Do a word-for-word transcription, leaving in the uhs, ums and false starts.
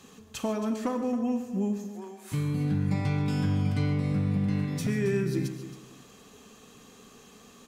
Toil and trouble, woof, woof, woof. Tears